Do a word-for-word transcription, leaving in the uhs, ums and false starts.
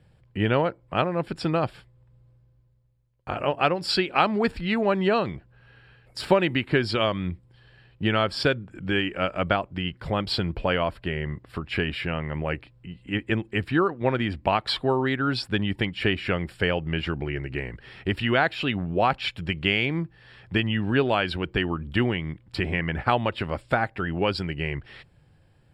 You know what? I don't know if it's enough. I don't I don't see – I'm with you on Young. It's funny because, um, you know, I've said the uh, about the Clemson playoff game for Chase Young. I'm like, in, if you're one of these box score readers, then you think Chase Young failed miserably in the game. If you actually watched the game, then you realize what they were doing to him and how much of a factor he was in the game.